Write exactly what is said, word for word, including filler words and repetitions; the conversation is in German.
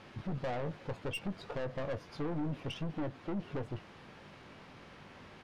Hierbei, dass der Stützkörper aus Zonen verschiedener Durchlässigkeiten